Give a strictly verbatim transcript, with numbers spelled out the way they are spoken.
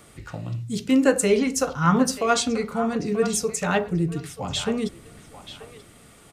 bekommen? Ich bin tatsächlich zur Armutsforschung gekommen über die Sozialpolitikforschung. Ich